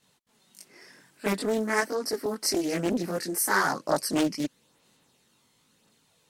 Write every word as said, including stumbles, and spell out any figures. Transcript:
Rydw i'n meddwl dy fod ti yn mynd i fod yn sâl os wnei di.